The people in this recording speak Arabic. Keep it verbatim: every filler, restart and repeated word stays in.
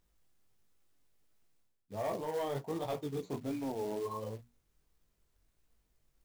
لا اللي هو كل حد بيطلب منه